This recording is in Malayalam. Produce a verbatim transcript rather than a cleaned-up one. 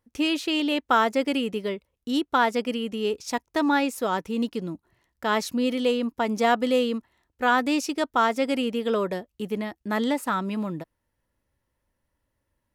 മധ്യേഷ്യയിലെ പാചകരീതികൾ ഈ പാചകരീതിയെ ശക്തമായി സ്വാധീനിക്കുന്നു, കാശ്മീരിലെയും പഞ്ചാബിലെയും പ്രാദേശിക പാചകരീതികളോട് ഇതിന് നല്ല സാമ്യമുണ്ട്.